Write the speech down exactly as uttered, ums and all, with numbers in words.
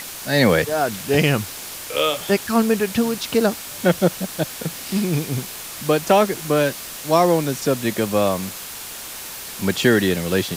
Anyway. God damn. Ugh. They call me the two-inch killer. But talk. But while we're on the subject of um, maturity in a relationship.